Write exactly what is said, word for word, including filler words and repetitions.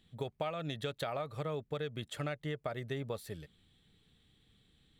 ଗୋପାଳ ନିଜ ଚାଳଘର ଉପରେ ବିଛଣାଟିଏ ପାରିଦେଇ ବସିଲେ ।